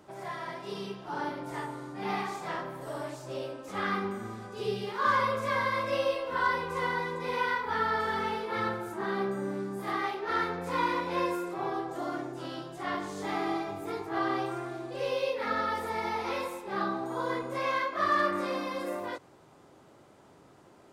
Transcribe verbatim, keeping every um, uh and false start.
Die Polter, wer stapft durch den Tann? Die Holter, die Polter, der Weihnachtsmann. Sein Mantel ist rot und die Taschen sind weit. Die Nase ist blau und der Bart ist